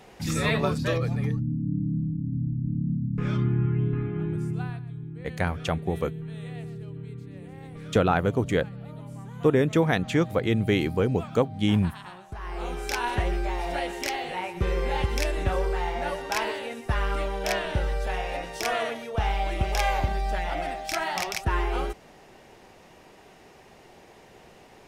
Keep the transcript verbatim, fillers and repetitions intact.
Cao trong khu vực. Trở lại với câu chuyện, tôi đến chỗ hẹn trước và yên vị với một cốc gin.